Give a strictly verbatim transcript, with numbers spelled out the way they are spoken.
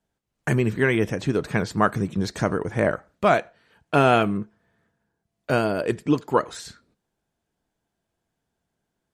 I mean, if you're going to get a tattoo, though, it's kind of smart because you can just cover it with hair. But um, uh, it looked gross.